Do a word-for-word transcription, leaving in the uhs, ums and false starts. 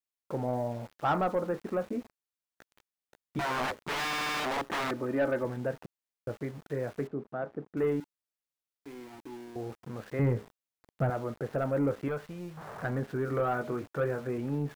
como fama, por decirlo así. Y después te podría recomendar que a Facebook Marketplace, no sé, para empezar a moverlo sí o sí, también subirlo a tus historias de Instagram,